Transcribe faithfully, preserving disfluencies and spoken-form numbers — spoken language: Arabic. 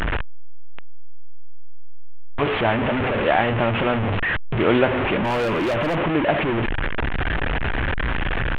بص يعني انت مثلا يعني انت مثلا بيقول لك ما هو يعتبر كل الاكل